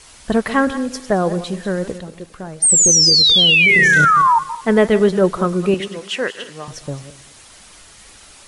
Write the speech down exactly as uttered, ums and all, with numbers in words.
But her countenance fell when she heard that Doctor Price had been a Unitarian minister, and that there was no Congregational church in Rossville.